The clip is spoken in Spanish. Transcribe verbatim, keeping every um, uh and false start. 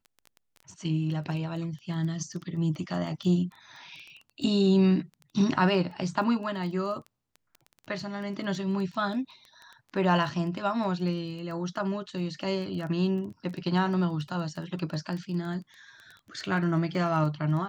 Sí, la paella valenciana es súper mítica de aquí. Y, a ver, está muy buena. Yo personalmente no soy muy fan, pero a la gente, vamos, le, le gusta mucho. Y es que y a mí de pequeña no me gustaba, ¿sabes? Lo que pasa es que al final, pues claro, no me quedaba otra, ¿no?